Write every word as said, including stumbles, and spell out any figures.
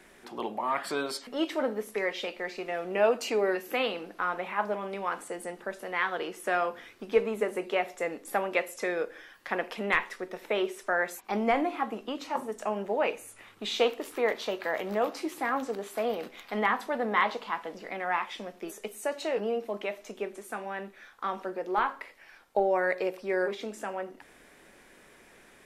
Little boxes. Each one of the spirit shakers, you know, no two are the same. Uh, they have little nuances and personality. So you give these as a gift and someone gets to kind of connect with the face first. And then they have the, each has its own voice. You shake the spirit shaker and no two sounds are the same. And that's where the magic happens, your interaction with these. It's such a meaningful gift to give to someone um, for good luck, or if you're wishing someone